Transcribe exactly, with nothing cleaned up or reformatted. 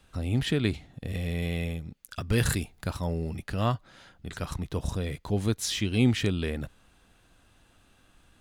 חיים שלי, הבכי, ככה הוא נקרא, נלקח מתוך קובץ שירים של